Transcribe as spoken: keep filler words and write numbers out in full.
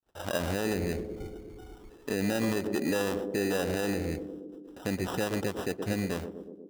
Remember that last day I had twenty-seventh of September.